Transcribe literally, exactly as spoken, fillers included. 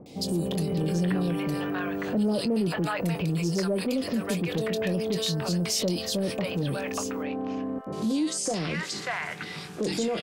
Sweden is an affiliate of America. Like many big companies, is a regular contributor to politicians in the states where it operates. You said that you're not